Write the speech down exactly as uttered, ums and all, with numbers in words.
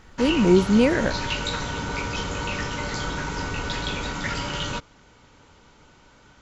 We moved nearer.